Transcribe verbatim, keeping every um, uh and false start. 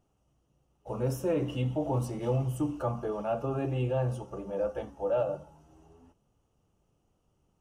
Con este equipo consigue un subcampeonato de liga en su primera temporada.